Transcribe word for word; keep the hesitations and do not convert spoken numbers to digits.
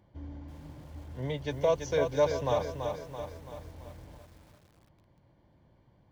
Медитация для сна.